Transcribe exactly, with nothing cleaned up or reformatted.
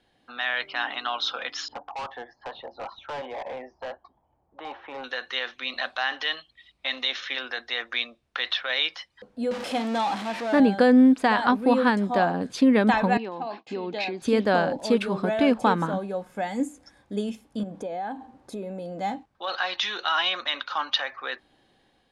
America and also its supporters such as Australia is that they feel that they have been abandoned and they feel that they have been betrayed. You cannot have a 那你跟在阿富汗的亲人朋友有直接的接触和对话吗？ Your friends live in there. Do you mean that? Well, I do. I am in contact with